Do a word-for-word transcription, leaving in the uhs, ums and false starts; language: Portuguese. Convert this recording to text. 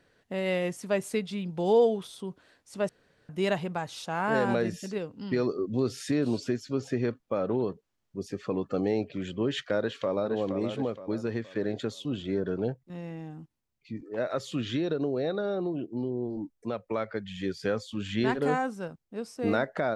é, se vai ser de embolso, se vai ser cadeira É, rebaixada, mas entendeu? Hum. pelo, você, não sei se você reparou, você falou também que os dois caras falaram a mesma coisa referente à sujeira, né? É. Que a a sujeira não é na, no- no- na placa de gesso, é a Na sujeira casa, eu sei. na casa.